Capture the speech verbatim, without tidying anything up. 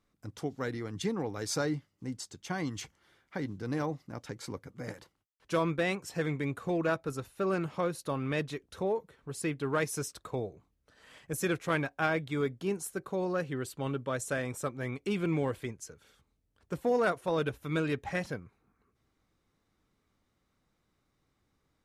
And talk radio in general, they say, needs to change. Hayden Donnell now takes a look at that. John Banks, having been called up as a fill-in host on Magic Talk, received a racist call. Instead of trying to argue against the caller, he responded by saying something even more offensive. The fallout followed a familiar pattern.